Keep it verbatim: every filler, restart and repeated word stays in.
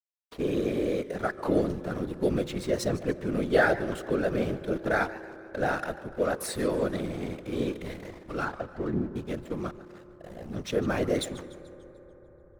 che raccontano di come ci sia sempre più noiato uno scollamento tra la popolazione e eh, la politica, insomma, eh, non c'è mai dai su.